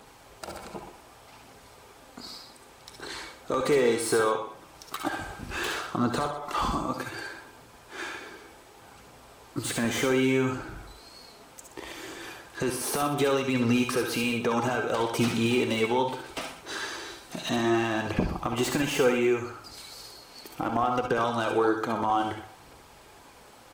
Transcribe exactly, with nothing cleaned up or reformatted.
Okay, so on the top, okay, I'm just going to show you, because some Jelly Bean leaks I've seen don't have L T E enabled, and I'm just going to show you. I'm on the Bell network, I'm on